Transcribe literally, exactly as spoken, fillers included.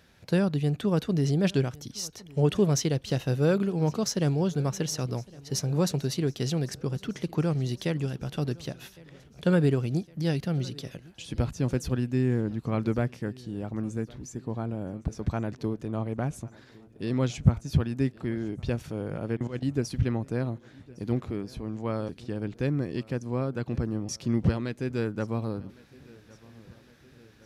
deviennent tour à tour des images de l'artiste. On retrouve ainsi la Piaf aveugle ou encore celle amoureuse de Marcel Cerdan. Ces cinq voix sont aussi l'occasion d'explorer toutes les couleurs musicales du répertoire de Piaf. Thomas Bellorini, directeur musical. Je suis parti en fait sur l'idée euh, du choral de Bach euh, qui harmonisait tous ces chorales, euh, soprane, alto, ténor et basse. Et moi je suis parti sur l'idée que Piaf euh, avait une voix lead supplémentaire et donc euh, sur une voix qui avait le thème et quatre voix d'accompagnement. Ce qui nous permettait de, d'avoir... Euh,